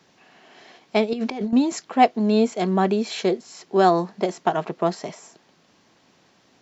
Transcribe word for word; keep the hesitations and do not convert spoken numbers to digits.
and if that means cracked knees and muddy shirts well that's part of the process